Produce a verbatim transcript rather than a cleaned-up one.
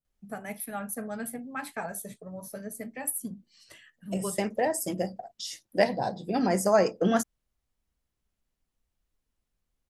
Tá, né? Que final de semana é sempre mais caro. Essas promoções é sempre assim. Vamos É botar. sempre assim, verdade. Verdade, viu? Mas olha, uma